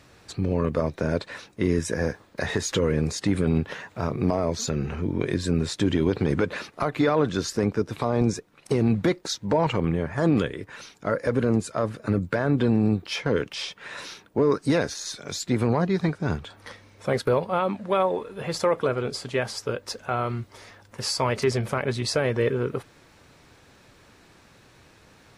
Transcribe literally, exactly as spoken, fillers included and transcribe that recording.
More about that is a, a historian, Stephen uh, Milson, who is in the studio with me. But archaeologists think that the finds in Bix Bottom near Henley are evidence of an abandoned church. Well, yes, Stephen, why do you think that? Thanks, Bill. Um, well, the historical evidence suggests that um, this site is, in fact, as you say, the, the